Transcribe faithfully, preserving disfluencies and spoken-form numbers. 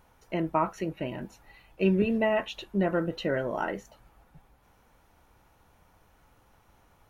and boxing fans, a rematch never materialized.